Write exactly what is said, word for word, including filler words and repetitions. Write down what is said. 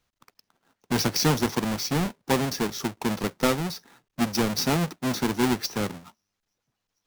Les accions de formació poden ser subcontractades mitjançant un servei extern.